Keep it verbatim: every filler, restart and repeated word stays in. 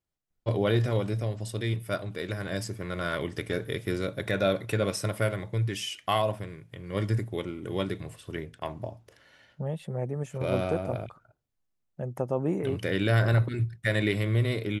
والدها ووالدتها منفصلين، فقمت قايل لها انا اسف ان انا قلت كده كده كده كده، بس انا فعلا ما كنتش اعرف ان ان والدتك ووالدك منفصلين عن بعض. ماشي، ما هي دي مش من غلطتك، فقمت انت طبيعي. قايل لها انا كنت كان اللي يهمني